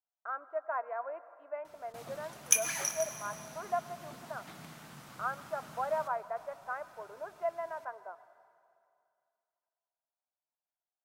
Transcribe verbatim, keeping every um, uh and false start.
आमच्या कार्यावळीत इव्हेंट मॅनेजरान सुरक्षेचेर मात्तूय लक्ष दिवंक ना. आमच्या बऱ्या वायटाचें कांय पडूनच गेल्लें ना तांकां.